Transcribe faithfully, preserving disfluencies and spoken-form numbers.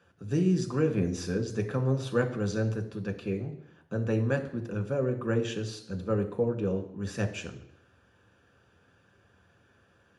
These grievances the commons represented to the king, and they met with a very gracious and very cordial reception.